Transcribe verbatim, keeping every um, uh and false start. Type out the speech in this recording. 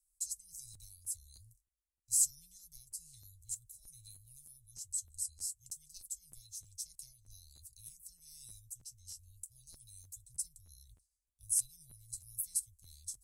just north of the Dallas area. The sermon you're about to hear was recorded at one of our worship services, which we'd love to invite you to check out live at eight thirty a.m. for traditional or eleven a.m. for contemporary on Sunday mornings on our Facebook page,